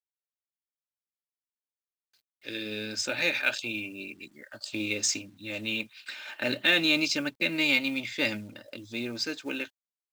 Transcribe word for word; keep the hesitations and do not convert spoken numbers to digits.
آآ صحيح أخي أخي ياسين، يعني الآن يعني تمكنا يعني من فهم الفيروسات والاق